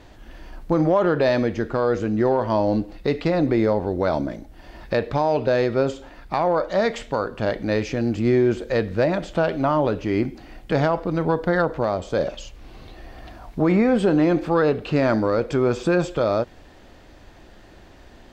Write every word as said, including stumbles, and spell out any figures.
When water damage occurs in your home, it can be overwhelming. At Paul Davis, our expert technicians use advanced technology to help in the repair process. We use an infrared camera to assist us